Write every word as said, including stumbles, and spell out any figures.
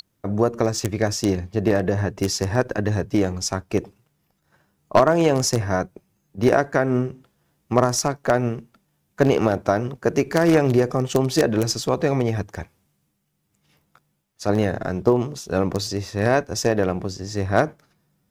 buat klasifikasi ya. Jadi ada hati sehat, ada hati yang sakit. Orang yang sehat, dia akan merasakan kenikmatan ketika yang dia konsumsi adalah sesuatu yang menyehatkan. Misalnya, antum dalam posisi sehat, saya dalam posisi sehat,